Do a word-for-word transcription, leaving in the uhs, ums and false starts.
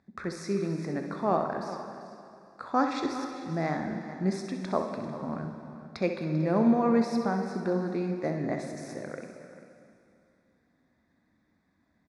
Proceedings in a Cause. Cautious man, Mister Tulkinghorn, taking no more responsibility than necessary.